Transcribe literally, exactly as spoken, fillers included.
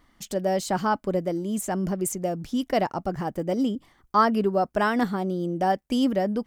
ಮಹಾರಾಷ್ಟ್ರದ ಶಹಾಪುರದಲ್ಲಿ ಸಂಭವಿಸಿದ ಭೀಕರ ಅಪಘಾತದಲ್ಲಿ ಆಗಿರುವ ಪ್ರಾಣಹಾನಿಯಿಂದ ತೀವ್ರ ದುಃಖ